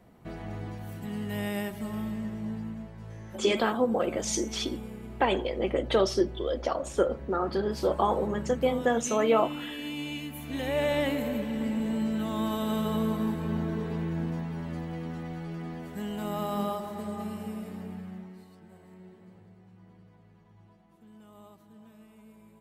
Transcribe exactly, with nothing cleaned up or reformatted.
阶段或某一个时期扮演那个救世主的角色，然后就是说，哦，我们这边的所有